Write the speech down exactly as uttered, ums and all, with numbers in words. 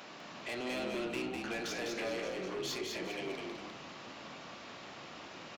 Annual building Grandstand Drive in Route six Avenue.